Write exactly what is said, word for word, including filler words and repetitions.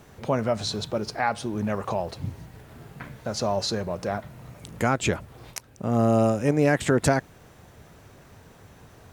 point of emphasis, but it's absolutely never called. That's all I'll say about that. Gotcha. Uh, in the extra attack